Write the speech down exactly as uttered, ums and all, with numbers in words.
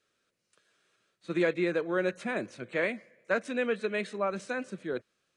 So the idea that we're in a tent, okay? That's an image that makes a lot of sense if you're a